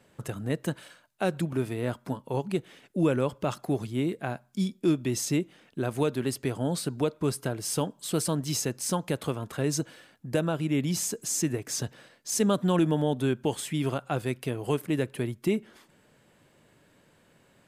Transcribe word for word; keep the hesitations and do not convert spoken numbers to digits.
internet a w r point org ou alors par courrier à I E B C, La Voie de l'Espérance, boîte postale cent, soixante-dix-sept cent quatre-vingt-treize, d'Amarylélis, Cedex. C'est maintenant le moment de poursuivre avec Reflet d'actualité.